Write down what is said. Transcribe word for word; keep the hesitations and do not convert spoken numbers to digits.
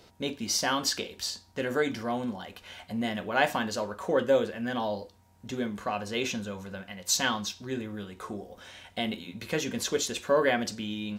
make these soundscapes that are very drone-like. And then what I find is I'll record those and then I'll do improvisations over them, and it sounds really, really cool. And because you can switch this program into being